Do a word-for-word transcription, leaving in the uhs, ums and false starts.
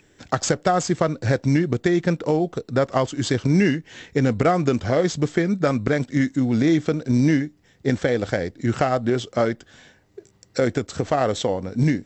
Acceptatie van het nu betekent ook dat als u zich nu in een brandend huis bevindt, dan brengt u uw leven nu in veiligheid. U gaat dus uit, uit het gevarenzone, nu.